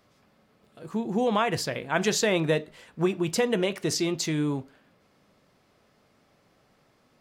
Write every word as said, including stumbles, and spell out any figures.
Who who am I to say? I'm just saying that we, we tend to make this into